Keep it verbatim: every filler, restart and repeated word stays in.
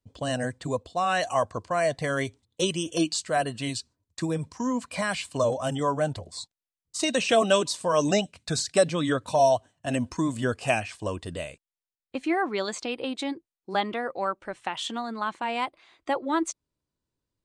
planner to apply our proprietary eighty-eight strategies to improve cash flow on your rentals. See the show notes for a link to schedule your call and improve your cash flow today. If you're a real estate agent, lender, or professional in Lafayette that wants